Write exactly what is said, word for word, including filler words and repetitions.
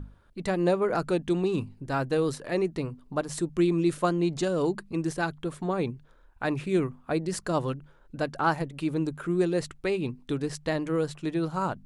It had never occurred to me that there was anything but a supremely funny joke in this act of mine, and here I discovered that I had given the cruelest pain to this tenderest little heart.